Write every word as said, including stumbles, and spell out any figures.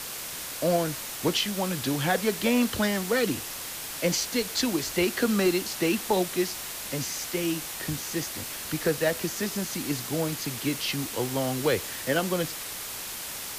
on what you want to do. Have your game plan ready and stick to it. Stay committed, stay focused, and stay consistent, because that consistency is going to get you a long way. And I'm going to